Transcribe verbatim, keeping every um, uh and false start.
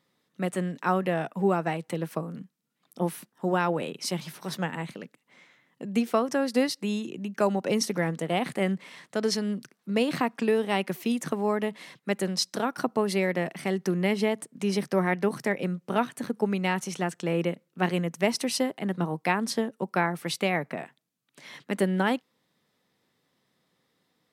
met een oude Huawei-telefoon. Of Huawei, zeg je volgens mij eigenlijk. Die foto's dus, die, die komen op Instagram terecht. En dat is een mega kleurrijke feed geworden met een strak geposeerde Geltoun Nejed die zich door haar dochter in prachtige combinaties laat kleden, waarin het Westerse en het Marokkaanse elkaar versterken. Met een Nike